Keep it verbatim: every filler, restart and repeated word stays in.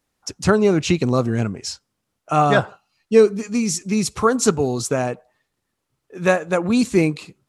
T- turn the other cheek and love your enemies. Uh, yeah. You know, th- these, these principles that, that, that we think